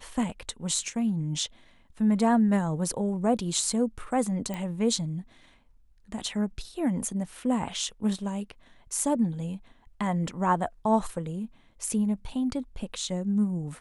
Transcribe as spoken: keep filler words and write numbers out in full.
fact was strange, for Madame Merle was already so present to her vision that her appearance in the flesh was like suddenly, and rather awfully, seeing a painted picture move.